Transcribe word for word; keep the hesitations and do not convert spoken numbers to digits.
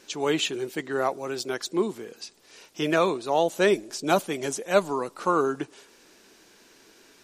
situation and figure out what his next move is. He knows all things. Nothing has ever occurred